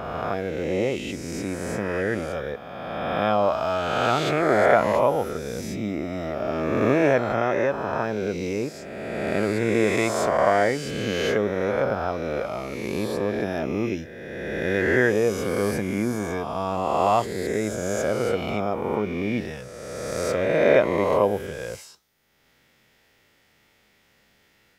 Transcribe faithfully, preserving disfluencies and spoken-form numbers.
And it was going to be a big surprise. It showed me how the apes looked in that movie. And here it is. It goes and uses it on Lost in Space in this episode came out before the movie did. So I think I got in big trouble for this.